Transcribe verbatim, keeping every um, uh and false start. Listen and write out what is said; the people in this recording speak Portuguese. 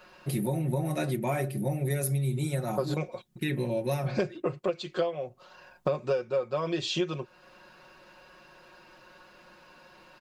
que vão, vão andar de bike, vão ver as menininhas na Fazer rua, um, que blá blá blá. praticar um, dar, dar dar uma mexida no